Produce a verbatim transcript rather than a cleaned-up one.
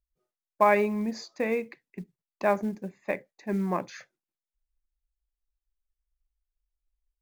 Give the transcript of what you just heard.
buying mistake, it doesn't affect him much.